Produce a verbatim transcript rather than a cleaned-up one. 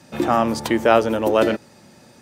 Tom's two thousand eleven